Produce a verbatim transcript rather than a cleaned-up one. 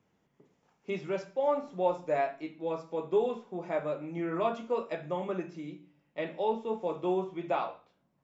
His response was that it was for those who have a neurological abnormality and also for those without.